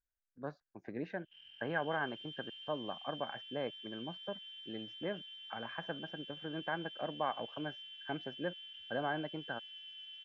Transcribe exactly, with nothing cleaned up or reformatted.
بس كونفجريشن فهي عباره عن انك انت بتطلع اربع اسلاك من الماستر للسليف، على حسب مثلا انت افرض انت عندك اربع او خمس خمسه سليف، فده معناه انك انت